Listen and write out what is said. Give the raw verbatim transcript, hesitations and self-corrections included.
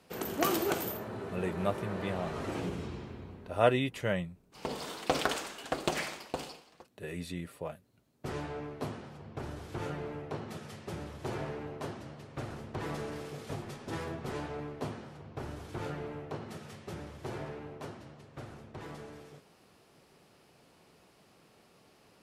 I leave nothing behind. The harder you train, the easier you fight.